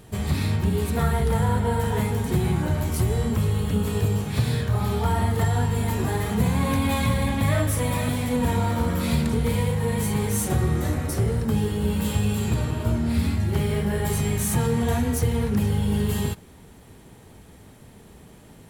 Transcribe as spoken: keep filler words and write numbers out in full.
He's my lover and dearer to me. Oh, I love him, my man, I'm saying no. Delivers his soul unto me. Delivers his soul unto me.